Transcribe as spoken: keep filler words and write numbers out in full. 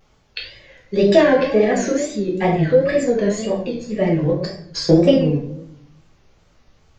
Les caractères associés à des représentations équivalentes sont égaux.